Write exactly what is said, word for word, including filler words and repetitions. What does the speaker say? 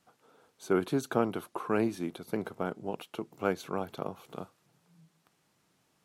So it is kind of crazy to think about what took place right after.